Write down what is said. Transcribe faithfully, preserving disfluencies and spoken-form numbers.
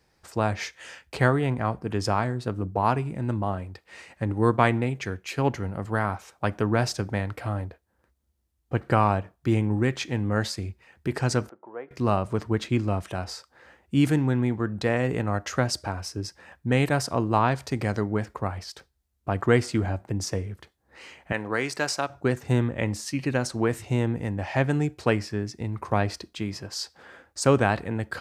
flesh, carrying out the desires of the body and the mind, and were by nature children of wrath, like the rest of mankind. But God, being rich in mercy, because of the great love with which he loved us, even when we were dead in our trespasses, made us alive together with Christ. By grace you have been saved, and raised us up with him and seated us with him in the heavenly places in Christ Jesus, so that in the